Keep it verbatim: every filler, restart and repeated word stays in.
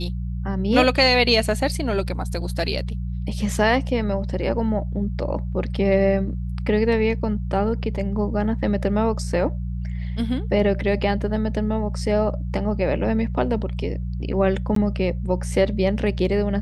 A mí, No lo que deberías hacer, sino lo que más te gustaría a ti. es que sabes que me gustaría como un todo, porque creo que te había contado que tengo ganas de meterme a boxeo, Ujú. pero creo que antes de meterme a boxeo tengo que verlo de mi espalda, porque igual como que boxear bien requiere de una